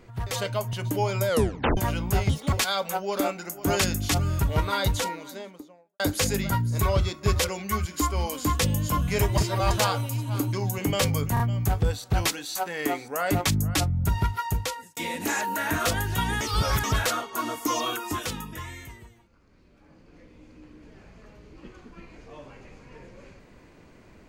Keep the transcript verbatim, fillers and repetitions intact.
Check out your boy Larry, your lead album Water Under the Bridge on iTunes, Amazon, Rap City, and all your digital music stores. So get it while I'm hot. Do remember, let's do this thing, right? It's getting hot now. It's out on the floor to me.